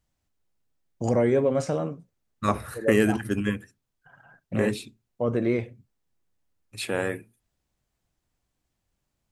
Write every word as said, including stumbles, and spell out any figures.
قريبة مثلا. صح، كده هي دي اللي أربعة. في دماغي. ماشي. ماشي. فاضل إيه؟ مش عارف.